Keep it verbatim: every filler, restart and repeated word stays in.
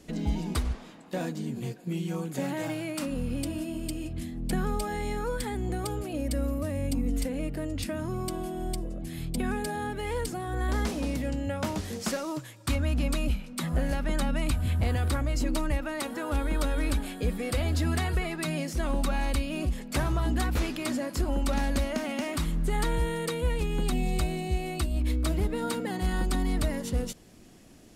Daddy, daddy, make me your daddy. The way you handle me, the way you take control. Your love is all I need, you know. So gimme, gimme, love it, love it. And I promise you gon' never have to worry, worry. If it ain't you, then baby, it's nobody. Tamanga figures at Tumbale. Daddy, could it be women and I'm gonna invest?